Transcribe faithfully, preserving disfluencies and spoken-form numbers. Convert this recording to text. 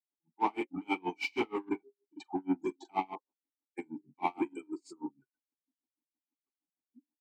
bright metal shoved between the top and the body of the cylinder.